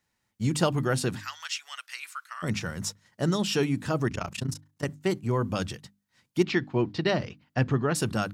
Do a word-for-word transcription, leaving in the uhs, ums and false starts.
You tell Progressive how much you want to pay for car insurance, and they'll show you coverage options that fit your budget. Get your quote today at Progressive dot